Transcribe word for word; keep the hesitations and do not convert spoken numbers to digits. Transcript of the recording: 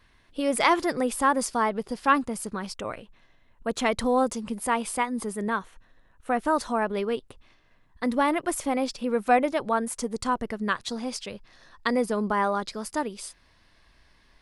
He was evidently satisfied with the frankness of my story, which I told in concise sentences enough, for I felt horribly weak, and when it was finished he reverted at once to the topic of natural history and his own biological studies.